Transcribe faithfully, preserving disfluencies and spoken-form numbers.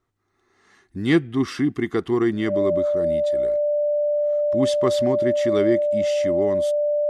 Нет души, при которой не было бы хранителя. Пусть посмотрит человек, из чего он